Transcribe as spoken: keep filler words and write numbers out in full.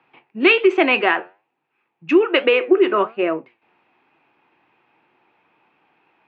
leydi Sénégal julɓe ɓe ɓuri ɗo heewde.